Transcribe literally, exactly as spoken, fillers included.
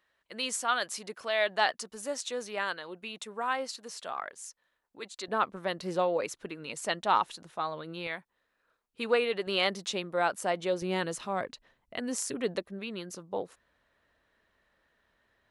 In these sonnets he declared that to possess Josiana would be to rise to the stars, which did not prevent his always putting the ascent off to the following year. He waited in the antechamber outside Josiana's heart, and this suited the convenience of both.